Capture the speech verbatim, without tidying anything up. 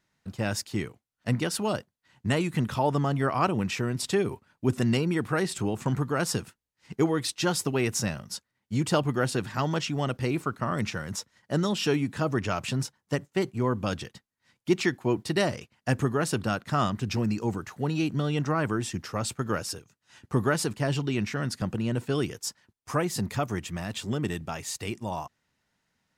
Podcast Q. And guess what? Now you can call them on your auto insurance too with the Name Your Price tool from Progressive. It works just the way it sounds. You tell Progressive how much you want to pay for car insurance, and they'll show you coverage options that fit your budget. Get your quote today at Progressive dot com to join the over twenty-eight million drivers who trust Progressive. Progressive Casualty Insurance Company and Affiliates. Price and coverage match limited by state law.